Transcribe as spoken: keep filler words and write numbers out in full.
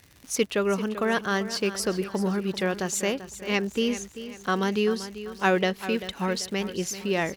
চিত্ৰগ্ৰহণ কৰা আন চেক ছবিসমূহৰ ভিতৰত আছে এম্পটিজ, আমাডিউছ আৰু দ্য ফিফথ হৰ্চমেন ইজ ফিয়াৰ।